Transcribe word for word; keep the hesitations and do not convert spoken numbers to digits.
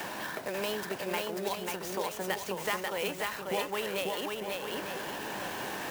It means we can make lots of sauce, and that's exactly what we need